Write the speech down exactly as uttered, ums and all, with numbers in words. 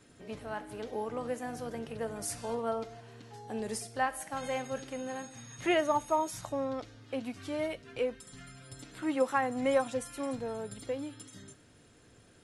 gebieden waar veel oorlog is en zo, denk ik dat een school wel een rustplaats kan zijn voor kinderen. Plus les enfants seront éduqués et plus il y aura une meilleure gestion de, du pays.